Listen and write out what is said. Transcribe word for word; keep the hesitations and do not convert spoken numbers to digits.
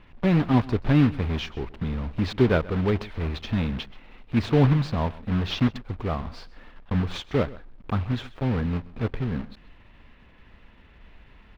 When, after paying for his short meal, he stood up and waited for his change, he saw himself in the sheet of glass, and was struck by his foreign appearance.